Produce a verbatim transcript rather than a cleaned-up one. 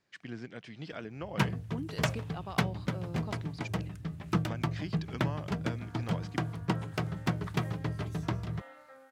Spiele sind natürlich nicht alle neu. Und es gibt aber auch äh, kostenlose Spiele. Man kriegt immer, ähm, genau, es gibt